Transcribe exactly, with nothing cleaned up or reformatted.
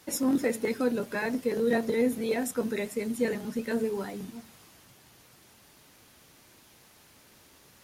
Es un festejo local que dura tres días con presencia de músicas de huayno.